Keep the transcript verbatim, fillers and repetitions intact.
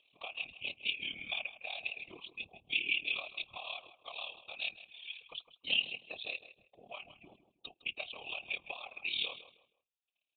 jokainen heti ymmärtää, niin just niin kuin viinilasi, haarukka, lautanen, koska ja sitten se kuvan juttu pitäisi olla ne varjot.